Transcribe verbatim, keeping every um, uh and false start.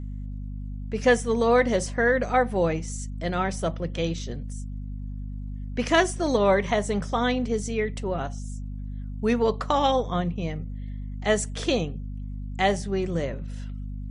because the Lord has heard our voice and our supplications. Because the Lord has inclined his ear to us, we will call on him as King as we live.